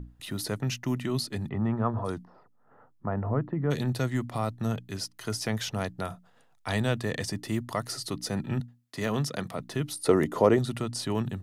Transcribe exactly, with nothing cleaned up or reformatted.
Q sieben Studios in Inning am Holz. Mein heutiger Interviewpartner ist Christian Gschneidner, einer der S E T-Praxisdozenten, der uns ein paar Tipps zur Recording-Situation im